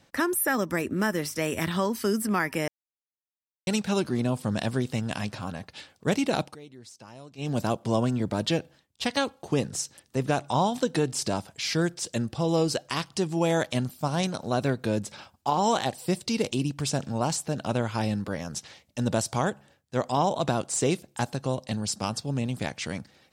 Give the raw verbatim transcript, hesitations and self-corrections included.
Come celebrate Mother's Day at Whole Foods Market. Danny Pellegrino from Everything Iconic. Ready to upgrade your style game without blowing your budget? Check out Quince. They've got all the good stuff, shirts and polos, activewear, and fine leather goods, all at fifty to eighty percent less than other high-end brands. And the best part? They're all about safe, ethical, and responsible manufacturing.